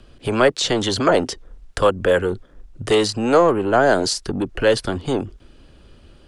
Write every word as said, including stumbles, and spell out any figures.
He might change his mind, thought Beryl. There is no reliance to be placed on him.